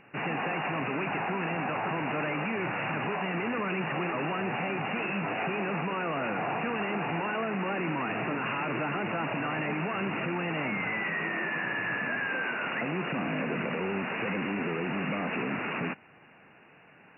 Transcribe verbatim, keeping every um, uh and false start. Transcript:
Sensation of the week at two N M dot com dot A U have put them in the running to win a one K G tin of Milo. two N M's Milo Mighty Might from the heart of the hunter, nine eighty-one two N M. Are you tired of that old seventies or eighties bathroom?